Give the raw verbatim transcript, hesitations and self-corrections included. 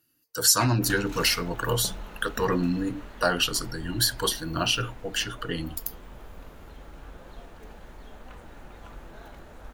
Это в самом деле большой вопрос, которым мы также задаемся после наших общих прений.